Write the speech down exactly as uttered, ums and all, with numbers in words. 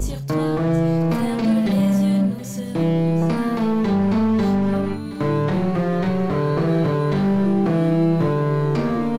Tire-toi, ferme les yeux, nous serons là.